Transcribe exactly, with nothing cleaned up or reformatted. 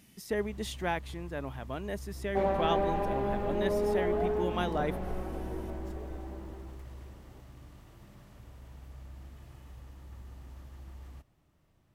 unnecessary distractions. I don't have unnecessary problems. I don't have unnecessary people in my life.